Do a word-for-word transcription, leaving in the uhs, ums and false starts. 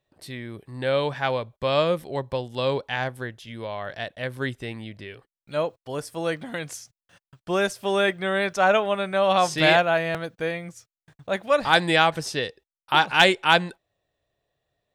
to know how above or below average you are at everything you do. Nope. Blissful ignorance. Blissful ignorance. I don't want to know how See, bad I am at things. Like what? I'm the opposite. I, I, I'm,